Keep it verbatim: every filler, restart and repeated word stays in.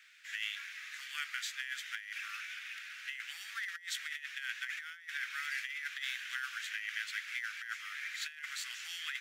the Columbus newspaper. The only reason we had, uh, the guy that wrote it, Andy, whatever his name is, I can't remember, said it was the Holy